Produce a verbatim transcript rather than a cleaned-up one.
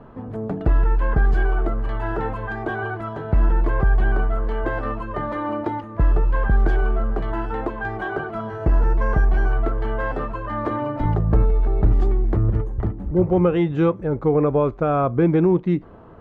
Buon pomeriggio e ancora una volta benvenuti